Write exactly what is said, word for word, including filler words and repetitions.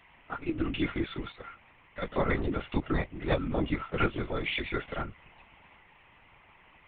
и других ресурсов, которые недоступны для многих развивающихся стран.